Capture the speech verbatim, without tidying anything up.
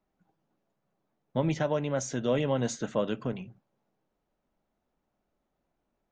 ما میتوانیم از صدایمان استفاده کنیم.